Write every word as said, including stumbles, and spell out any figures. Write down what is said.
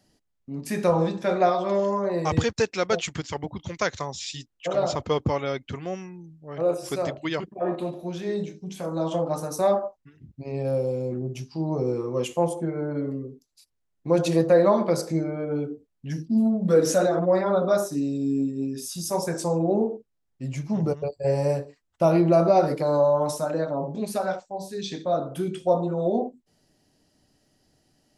Donc, tu sais, t'as envie de faire de l'argent et Après, peut-être là-bas, tu peux te faire beaucoup de contacts, hein. Si tu commences un voilà, peu à parler avec tout le monde, ouais, voilà, c'est faut être ça. Tu débrouillard. peux parler de ton projet, du coup, de faire de l'argent grâce à ça. Mhm. Mais euh, du coup, euh, ouais, je pense que moi, je dirais Thaïlande parce que du coup, bah, le salaire moyen là-bas, c'est six cents sept cents euros. Et du coup, bah, Mhm. tu arrives là-bas avec un salaire, un bon salaire français, je sais pas, deux trois mille euros.